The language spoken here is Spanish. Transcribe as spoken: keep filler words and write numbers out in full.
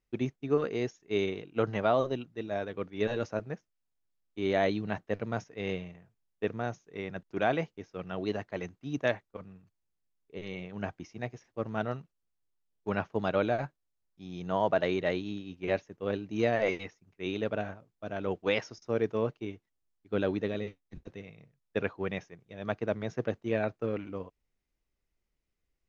turístico es eh, los nevados del- de, la, de la cordillera de los Andes, que hay unas termas, eh, termas eh, naturales que son agüitas calentitas con eh, unas piscinas que se formaron, unas fumarolas, y no, para ir ahí y quedarse todo el día es increíble para, para los huesos, sobre todo, que, que con la agüita caliente te, te rejuvenecen. Y además que también se practican harto los